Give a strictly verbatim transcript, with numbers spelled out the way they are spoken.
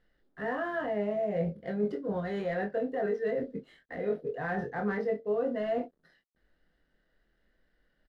Ah, é, é muito bom. E ela é tão inteligente. Aí eu, a, a mais depois, né?